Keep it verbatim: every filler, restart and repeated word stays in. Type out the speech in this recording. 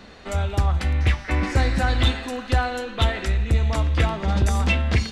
Caroline. Sight a little girl by the name of Caroline.